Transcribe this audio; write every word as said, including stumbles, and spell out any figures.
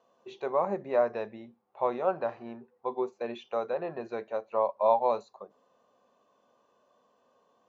اشتباه بی‌ادبی پایان دهیم و گسترش دادن نزاکت را آغاز کنیم.